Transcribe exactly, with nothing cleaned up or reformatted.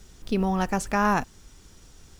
กี่โมงละกัสก้า